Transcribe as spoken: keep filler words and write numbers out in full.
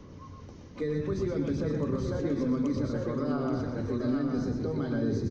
que después iba a empezar por Rosario, como aquí se recordaba, finalmente se toma la decisión.